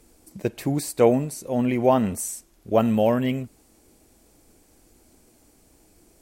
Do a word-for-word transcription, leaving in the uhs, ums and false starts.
The two stones only once, one morning.